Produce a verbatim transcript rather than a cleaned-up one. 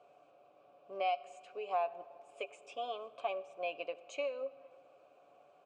Next, we have sixteen times negative two.